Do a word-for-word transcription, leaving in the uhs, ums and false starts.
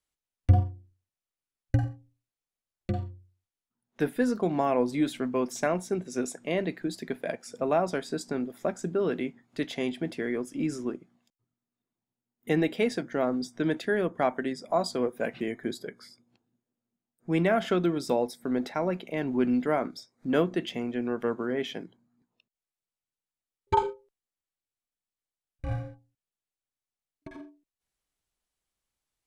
The physical models used for both sound synthesis and acoustic effects allows our system the flexibility to change materials easily. In the case of drums, the material properties also affect the acoustics. We now show the results for metallic and wooden drums. Note the change in reverberation.